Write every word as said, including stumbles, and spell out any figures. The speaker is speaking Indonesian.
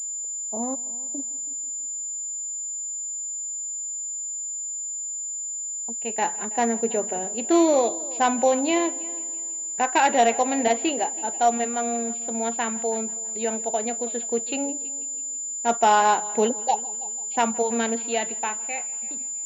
Oh. Oke, Kak, akan aku coba. Itu samponya Kakak ada rekomendasi nggak? Atau memang semua sampo yang pokoknya khusus kucing, apa boleh kok sampo manusia dipakai?